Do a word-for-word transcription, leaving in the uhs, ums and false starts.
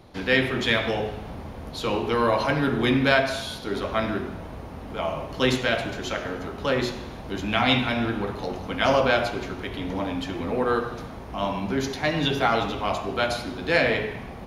Today, for example, so there are one hundred win bets, there's one hundred uh, place bets, which are second or third place. There's nine hundred what are called quinella bets, which are picking one and two in order. Um, there's tens of thousands of possible bets through the day.